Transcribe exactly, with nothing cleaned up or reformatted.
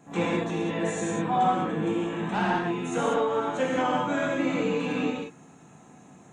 Emptiness and harmony, I need so much company.